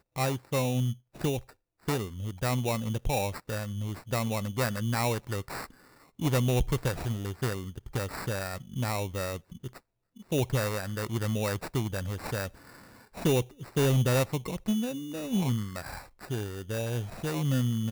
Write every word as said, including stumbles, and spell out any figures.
iPhone short film, who'd done one in the past and who's done one again, and now it looks even more professionally filmed because uh, now the it's four K and uh, even more H D than his uh, short film that I've forgotten the name to. The Shaman